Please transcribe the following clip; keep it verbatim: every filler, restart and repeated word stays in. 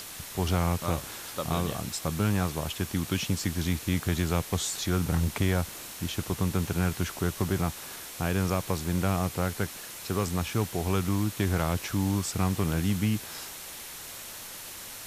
pořád a, a, stabilně. a, a stabilně a zvláště ty útočníci, kteří chtějí každý zápas střílet branky a když je potom ten trenér trošku jakoby na, na jeden zápas vyndá a tak, tak třeba z našeho pohledu těch hráčů se nám to nelíbí.